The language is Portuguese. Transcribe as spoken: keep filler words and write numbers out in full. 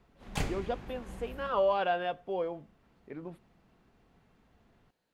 E eu já pensei na hora, né? Pô, eu... Ele não...